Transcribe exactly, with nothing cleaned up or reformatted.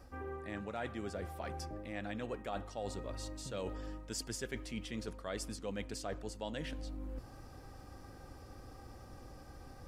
And what I do is I fight, and I know what God calls of us. So the specific teachings of Christ is go make disciples of all nations.